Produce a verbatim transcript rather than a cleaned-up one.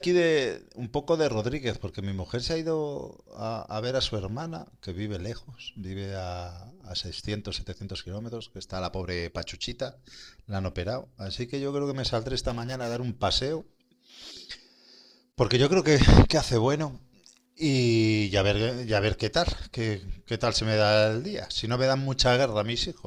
Aquí de un poco de Rodríguez, porque mi mujer se ha ido a, a ver a su hermana, que vive lejos, vive a, a seiscientos, setecientos kilómetros, que está la pobre Pachuchita, la han operado. Así que yo creo que me saldré esta mañana a dar un paseo, porque yo creo que, que hace bueno y ya ver, ya ver qué tal, qué, qué tal se me da el día. Si no me dan mucha guerra a mis hijos.